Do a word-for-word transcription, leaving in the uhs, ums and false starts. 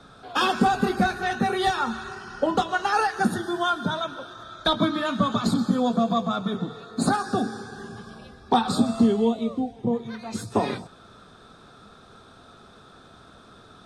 Ada tiga kriteria untuk menarik kesimpulan dalam kepemimpinan Bapak Sudewo, Bapak-Bapak Ibu. Satu, Pak Sudewo itu pro investor.